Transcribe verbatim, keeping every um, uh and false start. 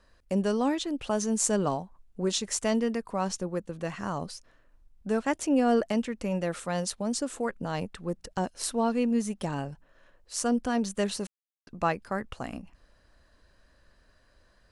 In the large and pleasant salon, which extended across the width of the house, the Ratignolles entertained their friends once a fortnight with a soirée musicale, sometimes their by card playing.